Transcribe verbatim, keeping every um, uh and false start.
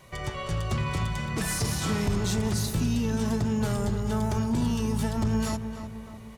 It's the strangest feeling unknown.